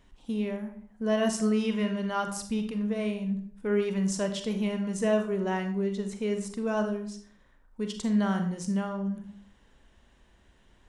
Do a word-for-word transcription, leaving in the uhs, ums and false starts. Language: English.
Here let us leave him and not speak in vain, for even such to him is every language as his to others, which to none is known.